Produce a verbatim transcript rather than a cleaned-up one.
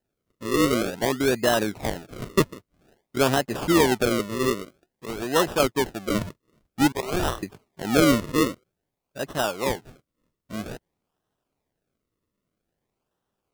Don't do it down his home. You don't have to see everything to believe it. It works like this today. You believe it, and then you see it. That's how it goes.